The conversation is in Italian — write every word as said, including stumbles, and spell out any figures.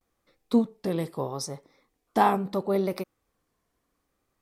tutte le cose, tanto quelle che